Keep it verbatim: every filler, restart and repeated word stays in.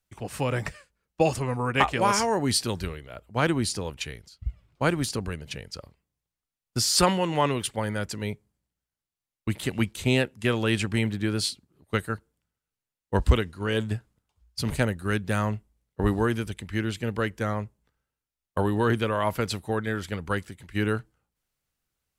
equal footing. Both of them are ridiculous. Uh, how are we still doing that? Why do we still have chains? Why do we still bring the chains out? Does someone want to explain that to me? We can't, we can't get a laser beam to do this quicker? Or put a grid, some kind of grid down? Are we worried that the computer is going to break down? Are we worried that our offensive coordinator is going to break the computer?